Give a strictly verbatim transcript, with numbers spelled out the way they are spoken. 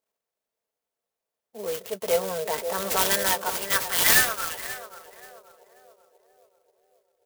Uy, qué pregunta. Estamos hablando de cocina salada.